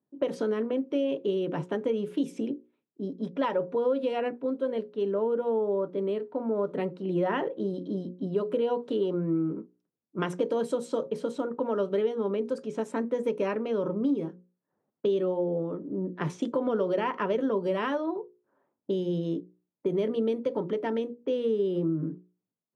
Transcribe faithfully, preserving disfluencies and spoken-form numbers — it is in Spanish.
Personalmente, eh, bastante difícil y y claro, puedo llegar al punto en el que logro tener como tranquilidad y y y yo creo que, mm, más que todo esos so esos son como los breves momentos quizás antes de quedarme dormida, pero, mm, así como lograr haber logrado, eh, tener mi mente completamente, mm